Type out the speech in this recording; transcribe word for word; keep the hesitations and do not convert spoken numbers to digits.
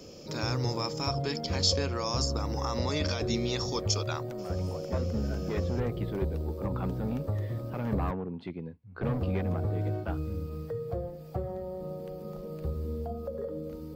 در موفق به کشف راز و معمای قدیمی خود شدم. 예술의 기술이 되고 그런 감성이 사람의 마음을 움직이는 그런 기계를 만들겠다.